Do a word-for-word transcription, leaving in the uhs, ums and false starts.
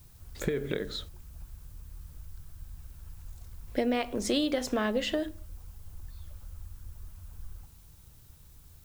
Fehlplex. Bemerken Sie das Magische?